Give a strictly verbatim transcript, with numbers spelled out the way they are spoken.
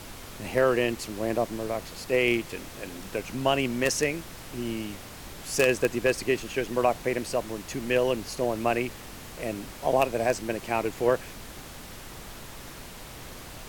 inheritance from Randolph and Murdoch's estate, and, and there's money missing. He says that the investigation shows Murdoch paid himself more than two mil in stolen money, and a lot of that hasn't been accounted for.